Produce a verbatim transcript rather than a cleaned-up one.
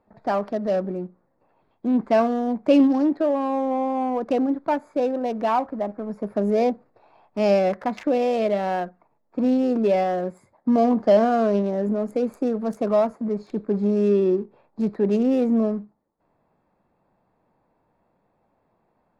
capital, que é Dublin. Então, tem muito, tem muito passeio legal que dá para você fazer. É, cachoeira, trilhas, montanhas. Não sei se você gosta desse tipo de, de turismo.